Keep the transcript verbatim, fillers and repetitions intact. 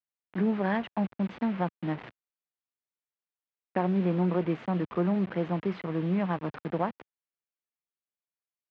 L'ouvrage en contient vingt-neuf. Parmi les nombreux dessins de colombes présentés sur le mur à votre droite,